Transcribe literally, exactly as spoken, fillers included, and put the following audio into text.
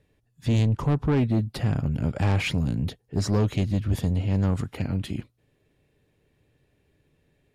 The incorporated town of Ashland is located within Hanover County.